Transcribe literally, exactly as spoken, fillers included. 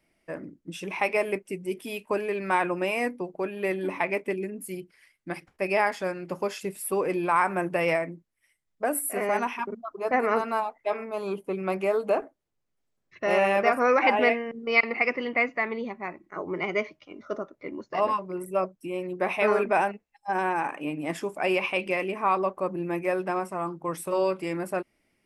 مش الحاجة اللي بتديكي كل المعلومات وكل الحاجات اللي انتي محتاجاها عشان تخشي في سوق العمل ده يعني. بس آه، فانا حابة بجد فاهمة ان قصدي. انا اكمل في المجال ده. آه فده بس يعتبر واحد يعني من يعني الحاجات اللي انت عايزة تعمليها فعلا، او من اهدافك يعني خططك للمستقبل. اه بالظبط، يعني بحاول اه. بقى ان أنا يعني اشوف اي حاجة ليها علاقة بالمجال ده، مثلا كورسات يعني مثلا